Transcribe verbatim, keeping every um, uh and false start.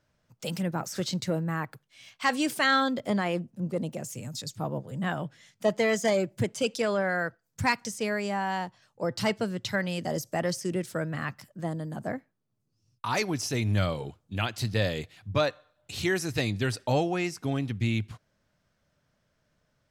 thinking about switching to a Mac. Have you found, and I, I'm going to guess the answer is probably no, that there's a particular practice area or type of attorney that is better suited for a Mac than another? I would say no, not today. But here's the thing. There's always going to be